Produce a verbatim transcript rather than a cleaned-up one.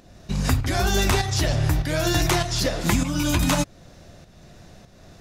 Girl, look at ya, girl, look at ya. You look like